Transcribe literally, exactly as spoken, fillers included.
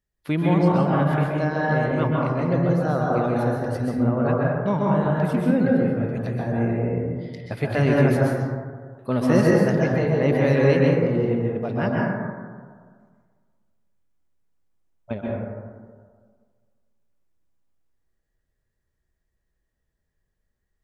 Fuimos a una fiesta, eh, no, el año pasado, que ahora se está haciendo por ahora. No, a principio de año fue la fiesta acá de la fiesta de disfraces. ¿Conoces la fiesta de la F R D de, de Paraná? Bueno,